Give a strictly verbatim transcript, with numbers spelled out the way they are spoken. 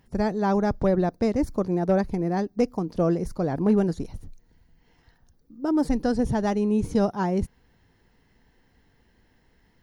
Laura Puebla Pérez, Coordinadora General de Control Escolar. Muy buenos días. Vamos entonces a dar inicio a este